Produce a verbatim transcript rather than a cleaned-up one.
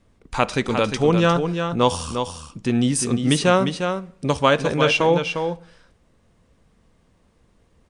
Patrick und Patrick Antonia, und Antonia noch, noch Denise, Denise und, Micha, und Micha noch weiter noch in, der weiter in der Show.